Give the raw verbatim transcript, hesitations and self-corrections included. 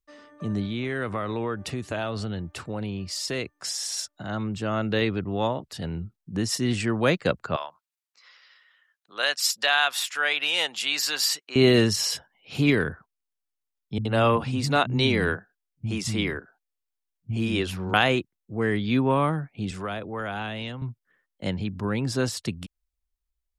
in the year of our Lord two thousand twenty-six. I'm John David Walt, and this is your wake-up call. Let's dive straight in. Jesus is here. You know, he's not near, he's here. He is right where you are, he's right where I am, and he brings us together